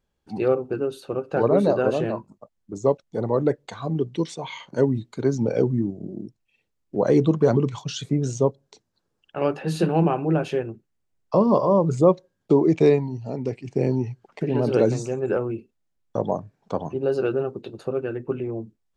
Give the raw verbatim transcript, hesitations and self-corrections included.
اختيار وكده، بس اتفرجت على الجزء ورانا ده ورانا عشان. بالظبط، انا بقول لك عامل الدور صح قوي، كاريزما قوي و... واي دور بيعمله بيخش فيه بالظبط. اه، تحس ان هو معمول عشانه. اه اه بالظبط. وايه تاني عندك؟ ايه تاني؟ الفيل كريم عبد الازرق كان العزيز. جامد قوي. طبعا طبعا. الفيل الازرق ده انا كنت بتفرج عليه كل يوم.